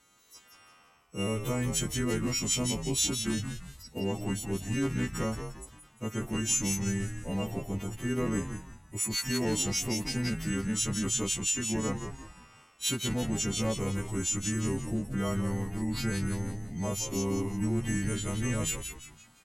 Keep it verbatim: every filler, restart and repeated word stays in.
Ta inicijativa je došla sama po sebi, ovako ispod vjernika, dakle koji su mi onako kontaktirali, osluškivao sam što učiniti jer nisam bio sasvim siguran. Sve te moguće zabrane koje su bile u okupljanju, druženju, masu ljudi, ne znam nijak,